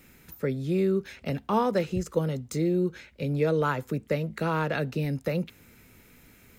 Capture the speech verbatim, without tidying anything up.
for you and all that he's going to do in your life. We thank God again. Thank you.